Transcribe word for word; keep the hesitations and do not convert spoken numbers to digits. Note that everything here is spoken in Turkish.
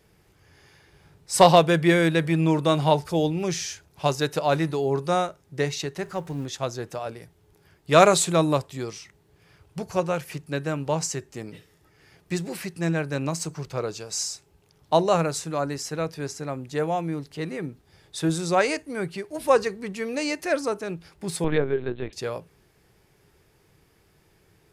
Sahabe bir öyle bir nurdan halka olmuş. Hazreti Ali de orada dehşete kapılmış Hazreti Ali. Ya Resulallah diyor, bu kadar fitneden bahsettin. Biz bu fitnelerden nasıl kurtaracağız? Allah Resulü aleyhissalatü vesselam cevamiül kelim, sözü zayi etmiyor ki, ufacık bir cümle yeter zaten bu soruya verilecek cevap.